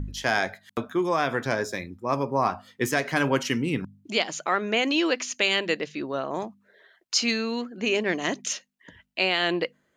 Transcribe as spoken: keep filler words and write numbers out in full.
check. Google advertising, blah, blah, blah. Is that kind of what you mean? Yes. Our menu expanded, if you will, to the internet. And